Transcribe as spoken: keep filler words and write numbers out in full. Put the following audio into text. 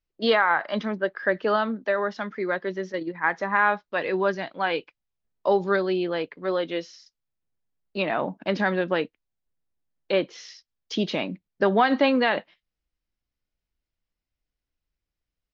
Yeah, in terms of the curriculum, there were some prerequisites that you had to have, but it wasn't like overly like religious, you know, in terms of like its teaching. The one thing that